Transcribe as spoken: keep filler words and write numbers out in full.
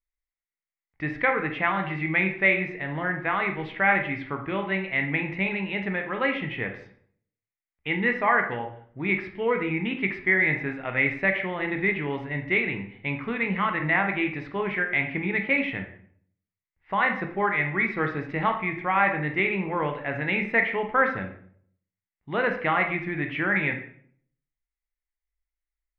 Discover the challenges you may face and learn valuable strategies for building and maintaining intimate relationships. In this article, we explore the unique experiences of asexual individuals in dating, including how to navigate disclosure and communication. Find support and resources to help you thrive in the dating world as an asexual person. Let us guide you through the journey of